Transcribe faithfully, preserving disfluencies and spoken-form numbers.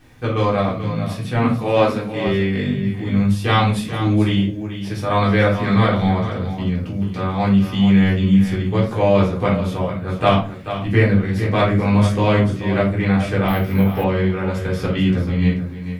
Allora, allora, se c'è una cosa che, di cui non siamo sicuri se sarà una vera fine o no, è la morte alla fine, tutta, ogni fine è l'inizio di qualcosa, poi non lo so, in realtà dipende, perché se parli con uno stoico ti dirà che rinascerai prima o poi avrai la stessa vita, quindi